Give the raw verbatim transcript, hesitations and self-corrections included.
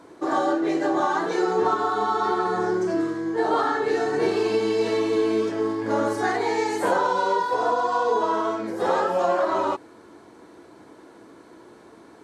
Lord, be the one you want, the one you need, 'cause when it's all for one, it's all for all.